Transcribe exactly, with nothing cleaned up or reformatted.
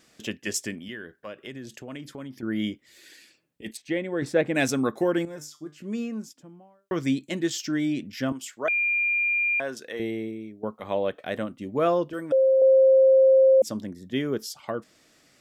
such a distant year, but it is twenty twenty-three. It's January second as I'm recording this, which means tomorrow the industry jumps right. As a workaholic, I don't do well during the something to do. It's hard